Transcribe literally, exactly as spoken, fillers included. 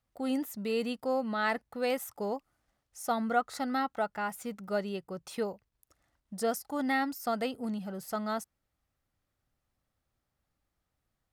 क्विन्सबेरीको मार्क्वेसको संरक्षणमा प्रकाशित गरिएको थियो, जसको नाम सधैँ उनीहरूसँग